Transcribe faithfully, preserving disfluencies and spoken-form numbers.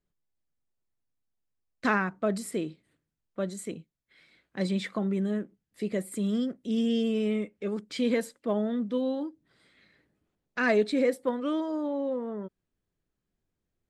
Tá, pode ser. Pode ser. A gente combina, fica assim, e eu te respondo. Ah, eu te respondo.